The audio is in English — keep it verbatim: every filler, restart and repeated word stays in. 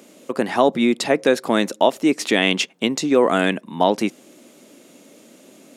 It can help you take those coins off the exchange into your own multi